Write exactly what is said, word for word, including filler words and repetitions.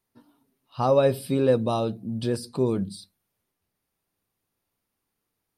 How I feel about dress codes.